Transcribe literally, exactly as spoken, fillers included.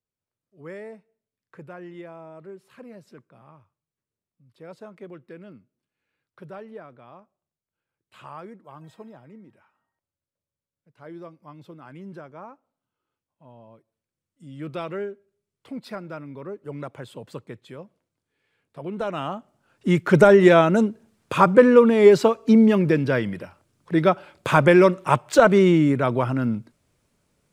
왜 그달리아를 살해했을까? 제가 생각해 볼 때는 그달리아가 다윗 왕손이 아닙니다. 다윗 왕손 아닌 자가 어, 이 유다를 통치한다는 것을 용납할 수 없었겠죠. 더군다나 이 그달리아는 바벨론에 의해서 임명된 자입니다. 그러니까 바벨론 앞잡이라고 하는